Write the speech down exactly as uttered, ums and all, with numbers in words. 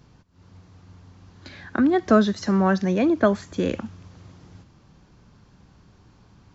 а мне тоже все можно я не толстею